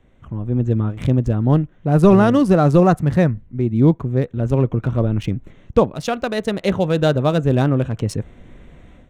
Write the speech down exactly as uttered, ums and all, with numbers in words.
אנחנו אוהבים את זה, מעריכים את זה המון. לעזור לנו זה לעזור לעצמכם. בדיוק, ולעזור לכל כך הרבה אנשים. טוב, אז שאלת בעצם איך עובד הדבר הזה, לאן הולך הכסף.